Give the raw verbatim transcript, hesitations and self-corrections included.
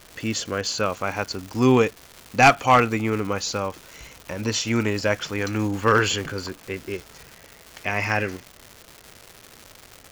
piece myself. I had to glue it, that part of the unit myself. And this unit is actually a new version because it, it, it I had it